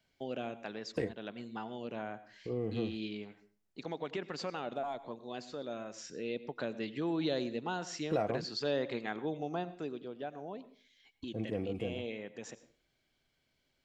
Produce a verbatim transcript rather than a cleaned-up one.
hora, tal vez Sí. comer a la misma hora Ujú. y, y como cualquier persona, ¿verdad? Con, con esto de las eh, épocas de lluvia y demás, siempre Claro, sucede que en algún momento digo yo ya no voy y entiendo, entiendo. terminé